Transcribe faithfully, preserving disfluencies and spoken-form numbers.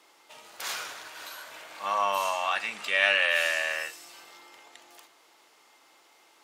Oh, I didn't get it.